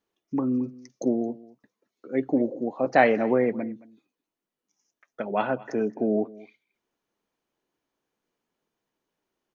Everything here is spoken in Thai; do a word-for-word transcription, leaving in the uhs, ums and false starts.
มึงกูเอ้ยกูกูเข้าใจนะเว้ยมันแต่ว่าคือกู